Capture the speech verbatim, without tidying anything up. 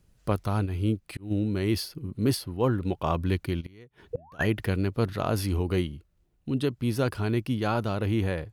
پتہ نہیں کیوں میں اس مس ورلڈ مقابلے کے لیے ڈائٹ کرنے پر راضی ہو گئی۔ مجھے پیزا کھانے کی یاد آ رہی ہے۔